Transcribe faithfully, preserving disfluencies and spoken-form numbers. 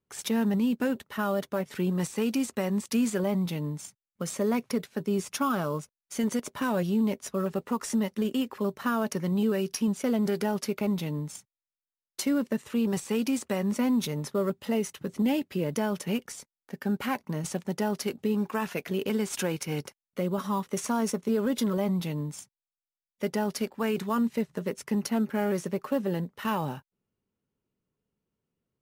Germany boat powered by three Mercedes-Benz diesel engines, was selected for these trials, since its power units were of approximately equal power to the new eighteen-cylinder Deltic engines. Two of the three Mercedes-Benz engines were replaced with Napier Deltics, the compactness of the Deltic being graphically illustrated. They were half the size of the original engines. The Deltic weighed one-fifth of its contemporaries of equivalent power.